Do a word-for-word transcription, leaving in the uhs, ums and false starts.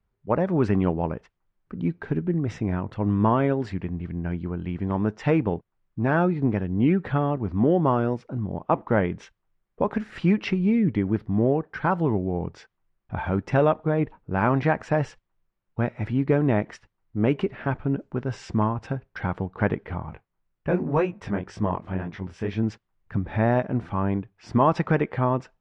whatever was in your wallet. But you could have been missing out on miles you didn't even know you were leaving on the table. Now you can get a new card with more miles and more upgrades. What could future you do with more travel rewards? A hotel upgrade, lounge access? Wherever you go next, make it happen with a smarter travel credit card. Don't wait to make smart financial decisions. Compare and find smarter credit cards